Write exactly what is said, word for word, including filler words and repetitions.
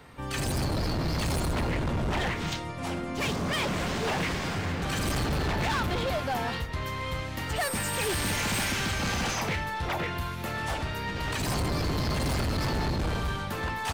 Take this! Come hither! Temptation!